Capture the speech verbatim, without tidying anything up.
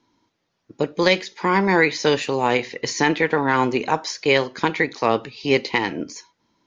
But Blake's primary social life is centered around the upscale country club he attends.